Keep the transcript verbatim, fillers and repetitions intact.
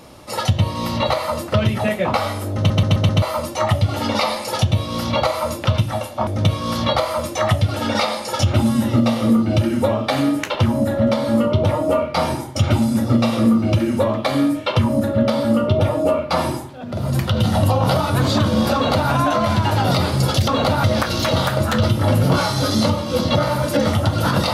thirty seconds.